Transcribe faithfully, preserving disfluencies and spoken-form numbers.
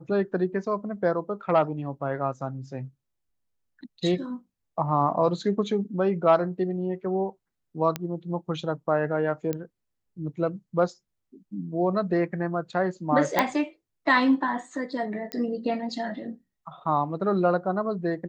मतलब एक तरीके से वो अपने पैरों पर खड़ा भी नहीं हो पाएगा आसानी से। ठीक। अच्छा। हाँ, और उसकी कुछ भाई गारंटी भी नहीं है कि वो वाकई में तुम्हें खुश रख पाएगा या फिर, मतलब बस वो ना देखने में अच्छा है, बस स्मार्ट है। ऐसे टाइम पास सा चल रहा है, तुम ये कहना चाह रहे हो? हाँ मतलब लड़का ना बस देखने